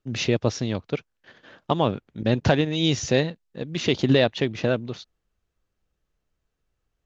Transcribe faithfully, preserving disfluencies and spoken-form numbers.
Bir şey yapasın yoktur. Ama mentalin iyiyse e, bir şekilde yapacak bir şeyler bulursun.